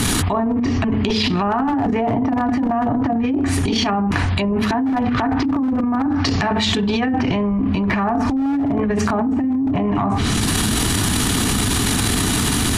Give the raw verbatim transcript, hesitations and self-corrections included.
Und ich war sehr international unterwegs. Ich habe in Frankreich Praktikum gemacht, habe studiert in, in Karlsruhe, in Wisconsin, in Ost